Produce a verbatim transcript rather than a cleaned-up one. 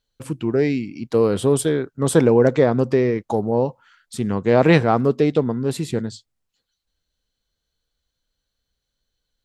futuro y, y todo eso se, no se logra quedándote cómodo, sino que arriesgándote y tomando decisiones.